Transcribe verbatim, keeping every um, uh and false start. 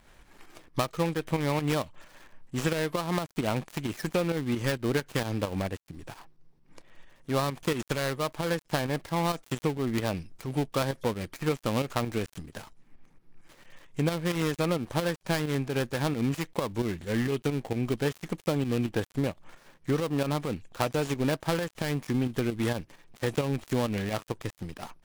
마크롱 대통령은요, 이스라엘과 하마스 양측이 휴전을 위해 노력해야 한다고 말했습니다. 이와 함께 이스라엘과 팔레스타인의 평화 지속을 위한 두 국가 해법의 필요성을 강조했습니다. 이날 회의에서는 팔레스타인인들에 대한 음식과 물, 연료 등 공급의 시급성이 논의됐으며 유럽연합은 가자지군의 팔레스타인 주민들을 위한 재정 지원을 약속했습니다.